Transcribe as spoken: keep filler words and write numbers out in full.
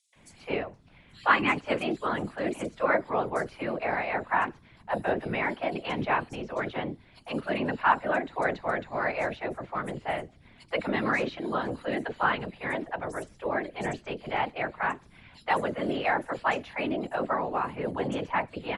Two, flying activities will include historic World War Two era aircraft of both American and Japanese origin, including the popular Tora Tora Tora air show performances. The commemoration will include the flying appearance of a restored Interstate Cadet aircraft that was in the air for flight training over Oahu when the attack began.